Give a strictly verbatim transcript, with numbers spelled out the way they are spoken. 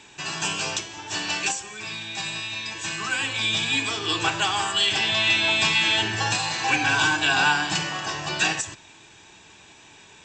My darling, when I die, that's